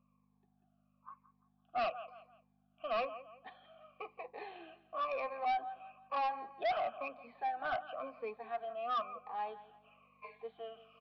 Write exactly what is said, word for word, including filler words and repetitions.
Oh, hello. Hi everyone. Um, yeah, thank you so much, honestly, for having me on. I, this is